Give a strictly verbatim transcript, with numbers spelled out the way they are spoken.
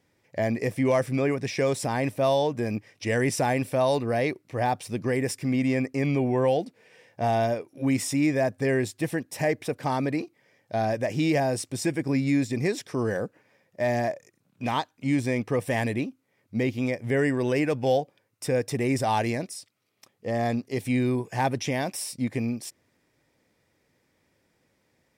And if you are familiar with the show Seinfeld and Jerry Seinfeld, right, perhaps the greatest comedian in the world, uh, we see that there's different types of comedy uh, that he has specifically used in his career, uh, not using profanity, making it very relatable to today's audience. And if you have a chance, you can